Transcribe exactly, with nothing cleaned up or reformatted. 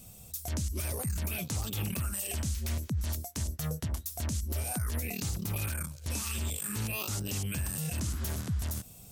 Where is my fucking money? Where is my fucking money, man?